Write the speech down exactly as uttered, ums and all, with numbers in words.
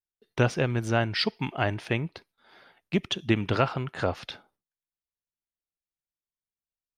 das er mit seinen Schuppen einfängt, gibt dem Drachen Kraft.